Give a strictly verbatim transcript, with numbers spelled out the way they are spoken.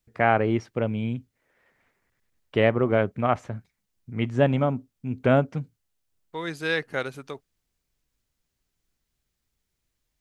Cara, isso pra mim quebra o galho. Nossa, me desanima um tanto. Pois é, cara, você tocou